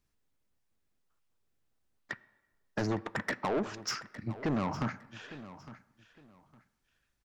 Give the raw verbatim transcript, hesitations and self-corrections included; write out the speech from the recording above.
Also gekauft, genau.